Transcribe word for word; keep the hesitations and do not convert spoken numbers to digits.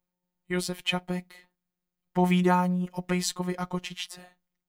Josef Čapek. Povídání o pejskovi a kočičce.